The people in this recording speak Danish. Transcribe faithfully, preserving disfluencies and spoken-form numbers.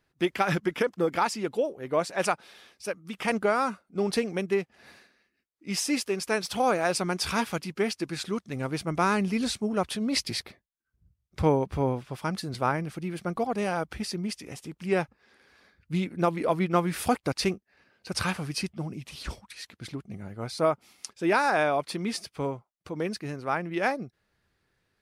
bekæmpe noget græs i at gro, ikke også? Altså, så vi kan gøre nogle ting, men det, i sidste instans tror jeg altså, man træffer de bedste beslutninger, hvis man bare er en lille smule optimistisk på, på, på fremtidens vegne. Fordi hvis man går der og er pessimistisk, altså det bliver, vi, når, vi, og vi, når vi frygter ting, så træffer vi tit nogle idiotiske beslutninger, ikke også? Så, så jeg er optimist på, på menneskehedens vegne. Vi er en